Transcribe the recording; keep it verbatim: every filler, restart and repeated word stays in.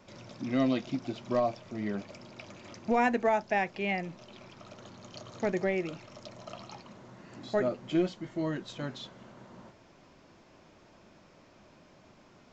You normally keep this broth for your... We'll add the broth back in for the gravy. Stop just before it starts